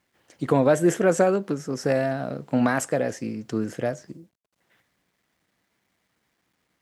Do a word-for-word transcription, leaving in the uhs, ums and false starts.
Y como vas disfrazado, pues, o sea, con máscaras y tu disfraz. y-